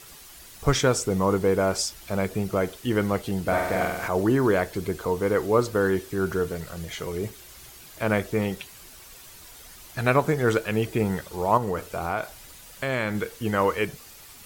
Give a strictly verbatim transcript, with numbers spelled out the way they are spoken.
push us, they motivate us. And I think like even looking back at how we reacted to COVID, it was very fear driven initially. And I think, and I don't think there's anything wrong with that. And, you know, it,